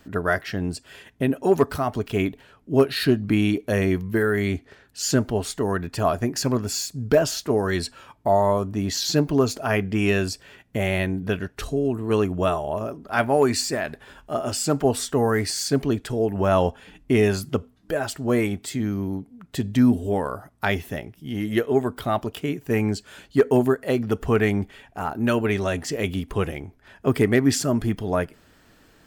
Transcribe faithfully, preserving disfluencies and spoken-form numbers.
directions and overcomplicate what should be a very simple story to tell. I think some of the best stories are the simplest ideas and that are told really well. Uh, I've always said uh, a simple story simply told well is the best way to to do horror, I think. You, you overcomplicate things, you over egg the pudding. Uh, nobody likes eggy pudding. Okay, maybe some people like